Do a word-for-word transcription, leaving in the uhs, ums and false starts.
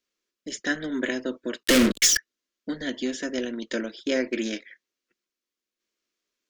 Está nombrado por Temis, una diosa de la mitología griega.